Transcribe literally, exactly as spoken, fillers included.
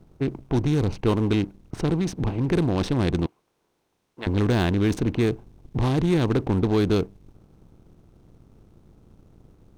പുതിയ റെസ്റ്റോറൻറ്റിൽ സർവീസ് ഭയങ്കര മോശമായിരുന്നു. ഞങ്ങളുടെ ആനിവേഴ്സറിക്ക് ഭാര്യയെ അവിടെ കൊണ്ടുപോയത്